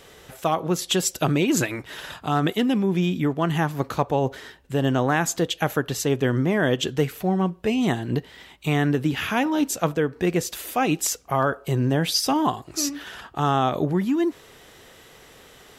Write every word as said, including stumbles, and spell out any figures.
thought was just amazing. Um, in the movie, you're one half of a couple that in a last-ditch effort to save their marriage, they form a band, and the highlights of their biggest fights are in their songs. Mm. Uh, were you in...